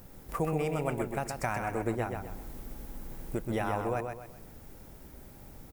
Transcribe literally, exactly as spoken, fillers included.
พรุ่งนี้มีวันหยุดราชการนะรู้หรือยังหยุดยาวด้วย